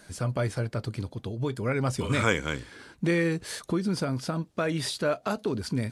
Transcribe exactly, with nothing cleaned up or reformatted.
参拝された時のことを覚えておられますよね。はいはい、で小泉さん参拝した後ですね、